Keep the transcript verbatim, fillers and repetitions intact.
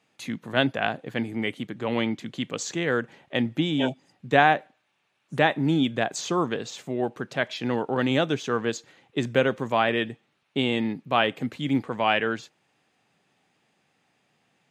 to prevent that. If anything, they keep it going to keep us scared. And B, yeah. that that need, that service for protection or, or any other service is better provided in by competing providers.